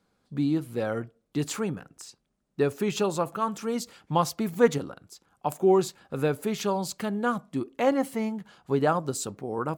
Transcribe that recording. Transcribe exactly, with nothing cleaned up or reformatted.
be their deterrent. The officials of countries must be vigilant. Of course, the officials cannot do anything without the support of